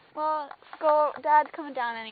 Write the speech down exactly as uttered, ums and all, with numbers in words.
Well, go. Dad's coming down anyway.